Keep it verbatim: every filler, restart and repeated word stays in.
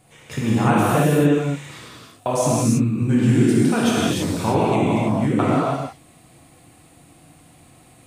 Kriminalfälle aus dem Milieu, zum Teil steht von Paul im Milieu an.